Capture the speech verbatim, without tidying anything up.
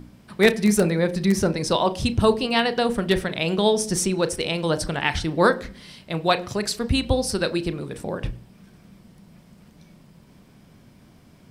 We have to do something, we have to do something. So I'll keep poking at it, though, from different angles to see what's the angle that's going to actually work and what clicks for people so that we can move it forward.